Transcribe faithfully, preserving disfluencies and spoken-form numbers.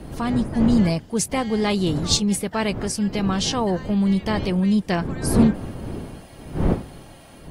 Fanii cu mine, cu steagul la ei, și mi se pare că suntem așa o comunitate unită. Sunt